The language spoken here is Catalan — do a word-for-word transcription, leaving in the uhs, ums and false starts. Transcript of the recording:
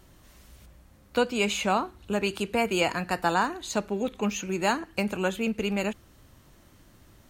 Tot i això, la Viquipèdia en català s'ha pogut consolidar entre les vint primeres.